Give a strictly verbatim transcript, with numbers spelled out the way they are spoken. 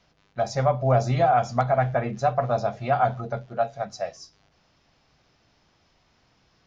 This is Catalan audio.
La seva poesia es va caracteritzar per desafiar el protectorat francès.